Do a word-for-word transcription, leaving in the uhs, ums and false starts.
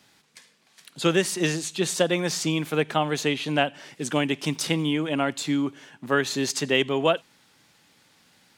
So this is just setting the scene for the conversation that is going to continue in our two verses today. But what